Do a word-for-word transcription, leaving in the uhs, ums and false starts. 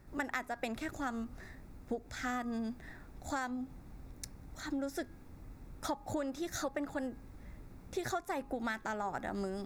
มันอาจจะเป็นแค่ความผูกพันความความรู้สึกขอบคุณที่เขาเป็นคนที่เข้าใจกูมาตลอดอะมึง